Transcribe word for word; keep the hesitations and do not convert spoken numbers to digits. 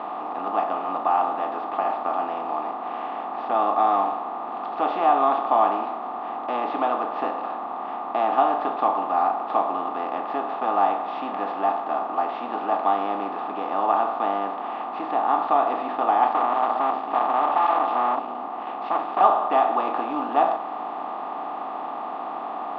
It looked like on the bottle that just plastered her name on it. So, um, so she had a lunch party, and she met up with Tip. And her and Tip talk about talk a little bit, and Tip felt like she just left her, like she just left Miami, just forget all about her friends. She said, "I'm sorry if you feel like I said, no, she, she felt that way because you left."